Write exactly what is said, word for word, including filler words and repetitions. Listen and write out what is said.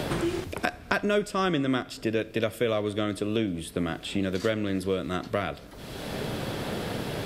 At, at no time in the match did I, did I feel I was going to lose the match. You know, the Gremlins weren't that bad.